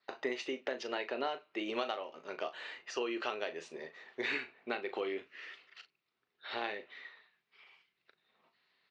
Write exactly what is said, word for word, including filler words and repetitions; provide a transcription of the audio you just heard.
発展していったんじゃないかなって今ならなんかそういう考えですねなんでこういうはい